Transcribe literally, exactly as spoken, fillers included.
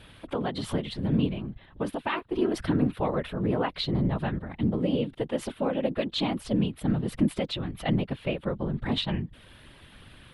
the legislature to the meeting was the fact that he was coming forward for re-election in November and believed that this afforded a good chance to meet some of his constituents and make a favorable impression.